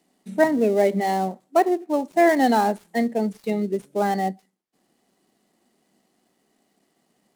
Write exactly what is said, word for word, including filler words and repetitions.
friendly right now, but it will turn on us and consume this planet.